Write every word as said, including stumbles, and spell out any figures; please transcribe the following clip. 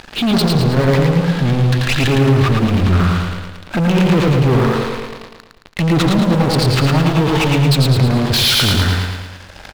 He was a American named Peter Greenberg, a native of Europe, and he was one of the most valuable hands on his skirt.